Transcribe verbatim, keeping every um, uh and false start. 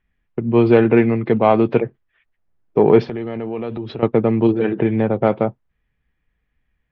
फिर बुज एल्ड्रिन उनके बाद उतरे, तो इसलिए मैंने बोला दूसरा कदम बुज एल्ड्रिन ने रखा था।